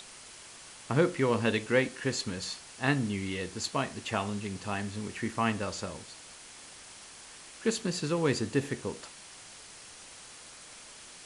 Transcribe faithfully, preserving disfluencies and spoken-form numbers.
I hope you all had a great Christmas and New Year despite the challenging times in which we find ourselves. Christmas is always a difficult time.